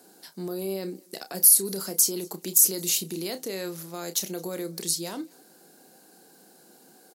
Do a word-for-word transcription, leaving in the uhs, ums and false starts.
Мы отсюда хотели купить следующие билеты в Черногорию к друзьям.